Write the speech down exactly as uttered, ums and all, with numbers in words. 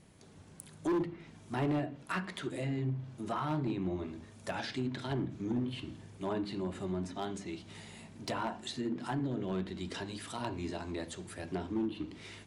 Und meine aktuellen Wahrnehmungen, da steht dran, München, neunzehn Uhr fünfundzwanzig. Da sind andere Leute, die kann ich fragen, die sagen, der Zug fährt nach München.